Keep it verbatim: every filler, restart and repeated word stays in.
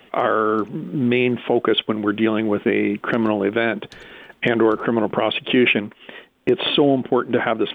our main focus when we're dealing with a criminal event and or a criminal prosecution. It's so important to have this